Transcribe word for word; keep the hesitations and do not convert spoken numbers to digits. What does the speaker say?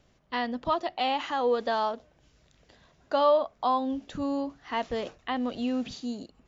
and Port A have the go on to have M U P.